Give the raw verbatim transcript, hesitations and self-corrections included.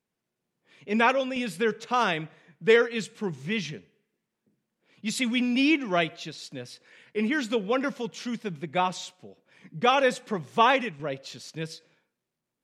And not only is there time, there is provision. You see, we need righteousness. And here's the wonderful truth of the gospel. God has provided righteousness,